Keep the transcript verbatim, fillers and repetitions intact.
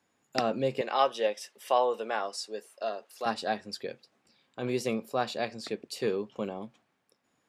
uh, make an object follow the mouse with uh, Flash ActionScript. I'm using Flash ActionScript two point oh.